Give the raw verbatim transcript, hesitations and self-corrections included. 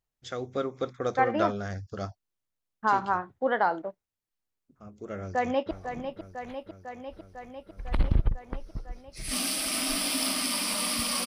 अच्छा, ऊपर ऊपर थोड़ा थोड़ा कर दिया। डालना है पूरा। हाँ ठीक है। हाँ, पूरा डाल दो। हाँ, पूरा डालते हैं, करने की डालते हैं, करने की डालते हैं, करने की डालते हैं, करने की डालते हैं, करने की डालते हैं। करने की करने की करने की